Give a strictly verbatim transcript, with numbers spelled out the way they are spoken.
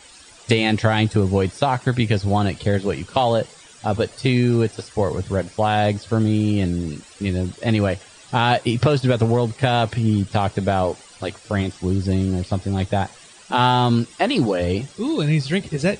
Dan trying to avoid soccer because, one, it cares what you call it, uh, but two, it's a sport with red flags for me. And, you know, anyway, uh, he posted about the World Cup. He talked about, like, France losing or something like that. Um, anyway. Ooh, and he's drinking. Is that